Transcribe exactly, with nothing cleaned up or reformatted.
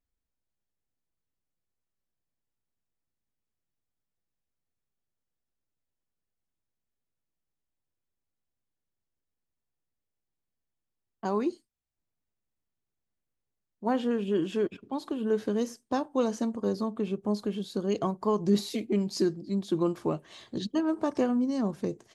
Ah oui? Moi, je, je, je, je pense que je le ferai pas pour la simple raison que je pense que je serai encore dessus une, se- une seconde fois. Je n'ai même pas terminé, en fait.